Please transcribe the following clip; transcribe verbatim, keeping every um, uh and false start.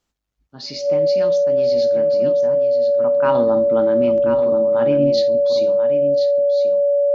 L'assistència als tallers és gratuïta, però cal l'emplenament d'un formulari d'inscripció.